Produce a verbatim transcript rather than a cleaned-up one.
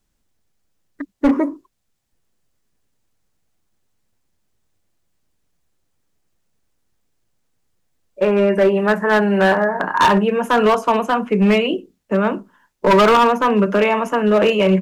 إيه زي مثلا آه، اجيب مثلا الوصفة مثلا في دماغي، تمام، واجربها مثلا بطريقة مثلا اللي هو ايه يعني